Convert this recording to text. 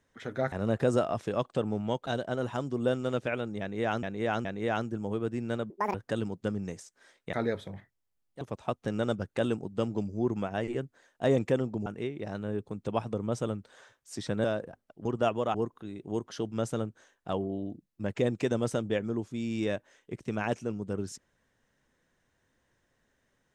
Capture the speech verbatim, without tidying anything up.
بشجعك. يعني انا كذا في اكتر من موقف، انا انا الحمد لله ان انا فعلا يعني ايه عن يعني ايه عن يعني ايه عندي الموهبه دي ان انا بتكلم قدام الناس. يعني عاليه بصراحه. فاتحط ان انا بتكلم قدام جمهور معين، ايا كان الجمهور عن ايه. يعني أنا كنت بحضر مثلا سيشنات وورد، ده عباره عن ورك ورك شوب مثلا، او مكان كده مثلا بيعملوا فيه اجتماعات للمدرسين.